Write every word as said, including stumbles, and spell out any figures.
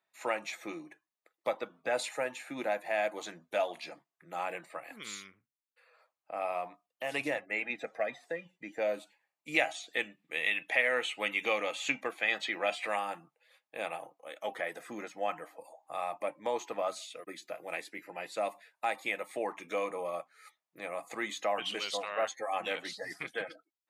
French food. But the best French food I've had was in Belgium, not in France. Hmm. Um, and again, maybe it's a price thing because, yes, in in Paris, when you go to a super fancy restaurant, you know, okay, the food is wonderful. Uh, but most of us, or at least when I speak for myself, I can't afford to go to a, you know, a three-star Michelin restaurant yes. every day for dinner.